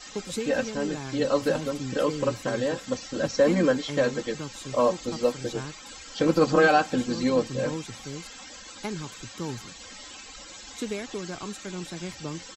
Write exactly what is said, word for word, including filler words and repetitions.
في اسامي كتير، قصدي افلام كتير قوي اتفرجت عليها، بس الاسامي ماليش فيها قد كده. اه بالظبط كده، عشان كنت بتفرج عليها على التلفزيون. En had getoverd. Ze werd door de Amsterdamse rechtbank